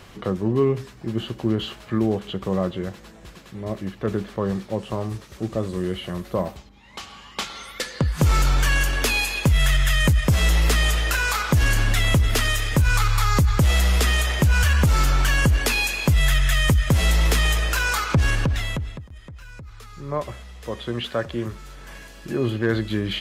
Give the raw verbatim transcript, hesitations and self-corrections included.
Google i wyszukujesz fluo w czekoladzie. No i wtedy twoim oczom ukazuje się to. No, po czymś takim już wiesz gdzieś